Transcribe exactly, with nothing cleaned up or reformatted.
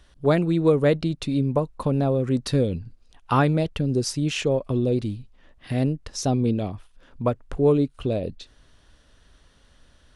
When we were ready to embark on our return, I met on the seashore a lady, handsome enough, but poorly clad.